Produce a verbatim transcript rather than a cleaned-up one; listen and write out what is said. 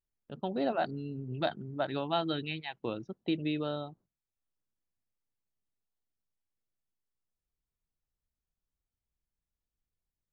Không biết là bạn bạn bạn có bao giờ nghe nhạc của Justin Bieber không?